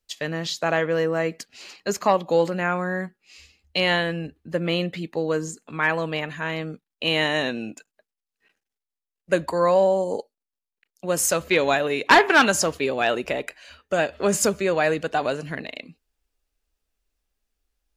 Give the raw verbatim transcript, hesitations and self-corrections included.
finish that I really liked. It was called Golden Hour, and the main people was Milo Manheim, and the girl was Sophia Wiley. I've been on a Sophia Wiley kick, but was Sophia Wiley, but that wasn't her name.